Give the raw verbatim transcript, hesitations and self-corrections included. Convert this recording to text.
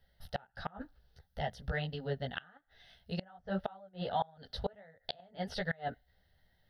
dot com. That's Brandy with an I. You can also follow me on Twitter and Instagram